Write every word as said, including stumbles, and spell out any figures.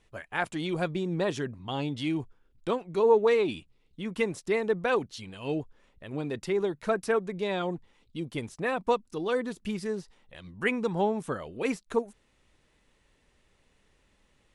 But after you have been measured, mind you, don't go away. You can stand about, you know, and when the tailor cuts out the gown, you can snap up the largest pieces and bring them home for a waistcoat.